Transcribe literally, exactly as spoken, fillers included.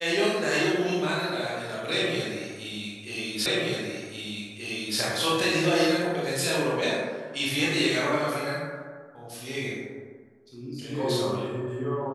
ellos, les ha ido muy mal en la, en la Premier y, y, y, Premier y, y, y se han sostenido ahí en la competencia europea. Y fíjate, llegaron a la final. Confíe. Sí, qué sí, cosa. Ellos